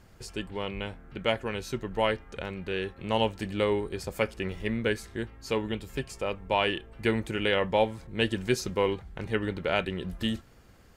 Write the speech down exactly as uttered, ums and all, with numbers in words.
when uh, the background is super bright and uh, none of the glow is affecting him basically. So we're going to fix that by going to the layer above, make it visible, and here we're going to be adding a deep